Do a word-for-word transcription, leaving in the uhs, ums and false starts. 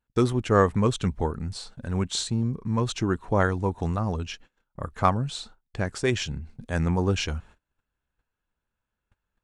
Those which are of most importance and which seem most to require local knowledge are commerce, taxation, and the militia.